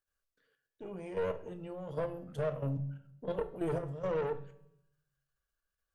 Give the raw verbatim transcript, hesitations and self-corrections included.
to hear in your hometown what we have heard